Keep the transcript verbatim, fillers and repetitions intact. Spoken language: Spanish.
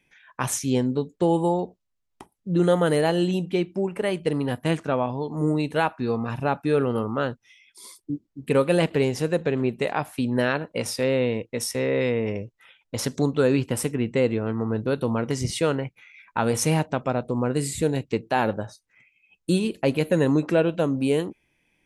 haciendo todo de una manera limpia y pulcra y terminaste el trabajo muy rápido, más rápido de lo normal. Creo que la experiencia te permite afinar ese, ese, ese punto de vista, ese criterio en el momento de tomar decisiones. A veces hasta para tomar decisiones te tardas. Y hay que tener muy claro también